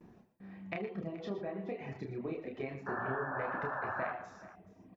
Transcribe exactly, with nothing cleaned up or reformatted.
Any potential benefit has to be weighed against the known negative effects.